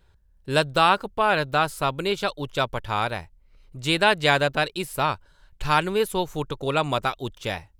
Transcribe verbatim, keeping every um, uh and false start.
लद्दाख भारत दा सभनें शा उच्चा पठार ऐ, जेह्‌दा जैदातर हिस्सा ठानुएं सौ फुट्ट कोला मता उच्चा ऐ।